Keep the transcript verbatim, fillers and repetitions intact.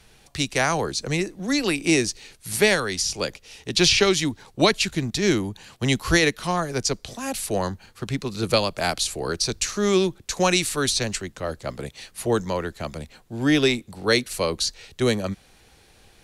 peak hours. I mean, it really is very slick. It just shows you what you can do when you create a car that's a platform for people to develop apps for. It's a true twenty-first century car company, Ford Motor Company. Really great folks doing a